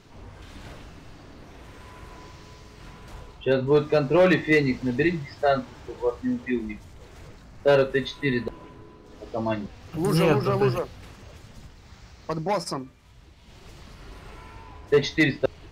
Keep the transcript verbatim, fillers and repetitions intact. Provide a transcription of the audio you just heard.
Сейчас будет контроль, и Феникс, наберите дистанцию, чтобы вас не убил никто. Старый Т четыре да, по команде. Лужа, Нет, лужа, лужа. Под боссом. Т четыре